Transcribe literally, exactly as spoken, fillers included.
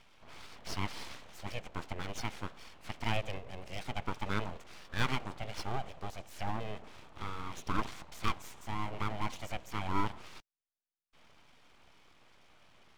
Chef von der Departementschef vertreten im gleichen Departement. Und er hat natürlich schon die Position äh, stark besetzt äh, in den letzten siebzehn Jahren.